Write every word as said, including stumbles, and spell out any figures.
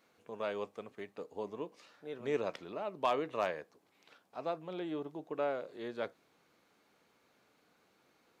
ನೂರ ಐವತ್ತನ ಫೀಟ್ ಹೋದರೂ ನೀರು ಹತ್ತಲಿಲ್ಲ, ಅದು ಬಾವಿ ಡ್ರೈ ಆಯಿತು. ಅದಾದಮೇಲೆ ಇವ್ರಿಗೂ ಕೂಡ ಏಜ್ ಆಗ್